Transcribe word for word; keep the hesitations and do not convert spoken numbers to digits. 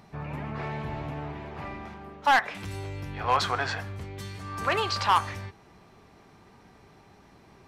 Clark. Hey, Lois, what is it? We need to talk.